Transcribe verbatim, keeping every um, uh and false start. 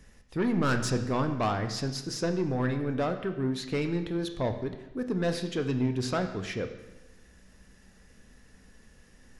Three months had gone by since the Sunday morning when Doctor Bruce came into his pulpit with the message of the new discipleship.